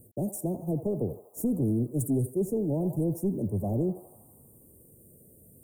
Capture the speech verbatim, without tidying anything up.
That's not hyperbole. TruGreen is the official lawn care treatment provider